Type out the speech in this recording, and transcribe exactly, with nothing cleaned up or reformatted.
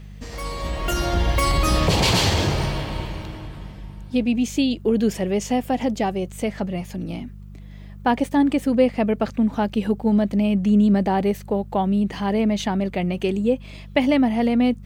ये BBC Urdu service है। फरहत जावेद से खबरें सुनिए। पाकिस्तान के सूबे खैबर पख्तूनख्वा की हुकूमत ने दीनी मदारिस को कौमी धारे में शामिल करने के लिए पहले मरहले में